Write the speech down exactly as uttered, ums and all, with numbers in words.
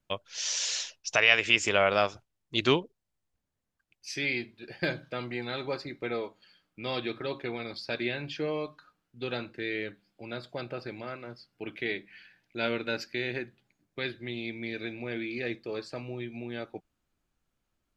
Estaría difícil, la verdad. ¿Y tú? Sí, también algo así, pero no, yo creo que bueno, estaría en shock durante unas cuantas semanas, porque la verdad es que pues mi, mi ritmo de vida y todo está muy, muy acoplado.